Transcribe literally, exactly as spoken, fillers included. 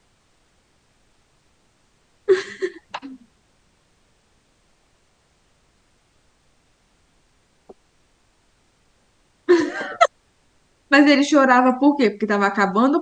Mas ele chorava por quê? Porque tava acabando